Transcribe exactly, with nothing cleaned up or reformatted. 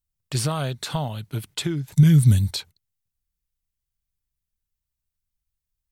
desired type of tooth movement.